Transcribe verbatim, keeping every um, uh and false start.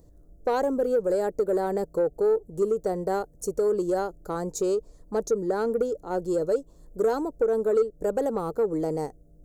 பாரம்பரிய விளையாட்டுகளான கோ-கோ, கில்லி-தண்டா, சிதோலியா, காஞ்சே மற்றும் லாங்டி ஆகியவை கிராமப்புறங்களில் பிரபலமாக உள்ளன.